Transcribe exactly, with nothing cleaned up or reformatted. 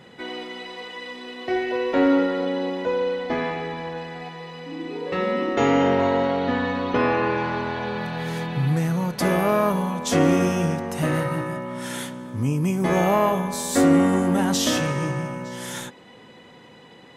耳を澄まし